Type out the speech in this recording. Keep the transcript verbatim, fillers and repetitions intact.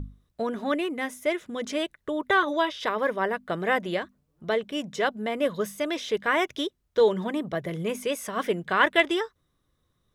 उन्होंने न सिर्फ मुझे एक टूटा हुआ शॉवर वाला कमरा दिया बल्कि जब मैंने गुस्से में शिकायत की तो उन्होंने बदलने से साफ इनकार कर दिया।